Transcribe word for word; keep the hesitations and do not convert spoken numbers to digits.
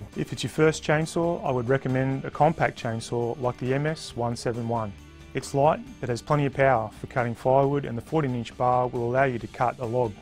If it's your first chainsaw, I would recommend a compact chainsaw like the M S one seventy-one. It's light, it has plenty of power for cutting firewood, and the fourteen inch bar will allow you to cut a log